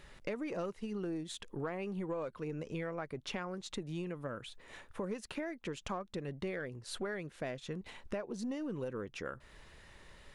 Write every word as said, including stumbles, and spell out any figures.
Every oath he loosed rang heroically in the ear like a challenge to the universe, for his characters talked in a daring, swearing fashion that was new in literature.